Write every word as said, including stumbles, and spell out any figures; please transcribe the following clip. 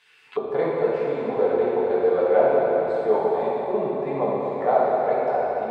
Sul trentacinque all'epoca della Grande Depressione, un tema musicale fra i tanti